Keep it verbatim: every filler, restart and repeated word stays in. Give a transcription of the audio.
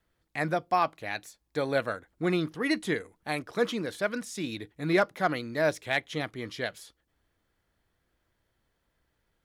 And the Bobcats delivered, winning three to two and clinching the seventh seed in the upcoming NESCAC championships.